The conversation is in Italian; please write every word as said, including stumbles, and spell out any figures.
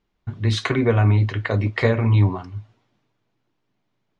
Descrive la metrica di Kerr-Newman.